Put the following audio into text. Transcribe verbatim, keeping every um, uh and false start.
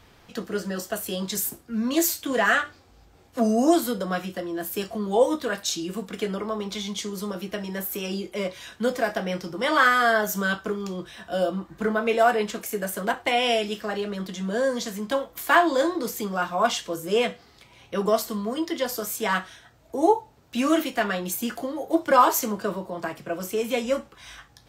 para os meus pacientes misturar o uso de uma vitamina C com outro ativo, porque normalmente a gente usa uma vitamina C é, no tratamento do melasma, para um, um, para uma melhor antioxidação da pele, clareamento de manchas. Então, falando-se em La Roche-Posay, eu gosto muito de associar o Pure Vitamin C com o próximo que eu vou contar aqui para vocês, e aí eu